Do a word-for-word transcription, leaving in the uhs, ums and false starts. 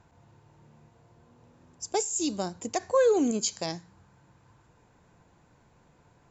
спасибо ты такой умничка